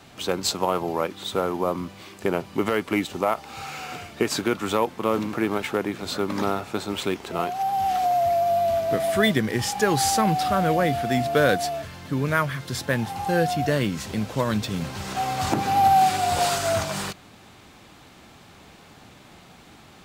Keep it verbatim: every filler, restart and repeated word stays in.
percent survival rate. So um, you know, we're very pleased with that. It's a good result, but I'm pretty much ready for some uh, for some sleep tonight. But freedom is still some time away for these birds, who will now have to spend thirty days in quarantine.